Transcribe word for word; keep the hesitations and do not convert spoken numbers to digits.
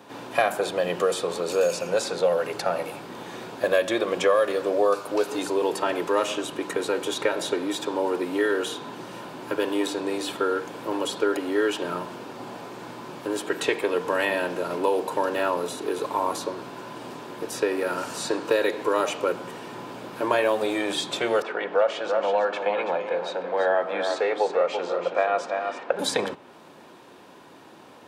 half as many bristles as this, and this is already tiny. And I do the majority of the work with these little tiny brushes because I've just gotten so used to them over the years. I've been using these for almost thirty years now. And this particular brand, uh, Lowell Cornell, is, is awesome. It's a uh, synthetic brush, but I might only use two or three brushes on a large painting like this, and where I've used sable brushes in the past, those things